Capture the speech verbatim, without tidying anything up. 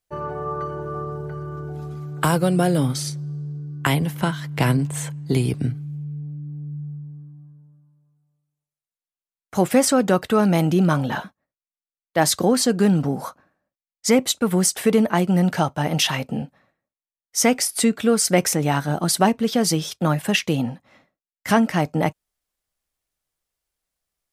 Argon Balance. Einfach ganz leben. Professor Doktor Mandy Mangler. Das große Gyn-Buch. Selbstbewusst für den eigenen Körper entscheiden. Sex, Zyklus, Wechseljahre aus weiblicher Sicht neu verstehen. Krankheiten erkennen.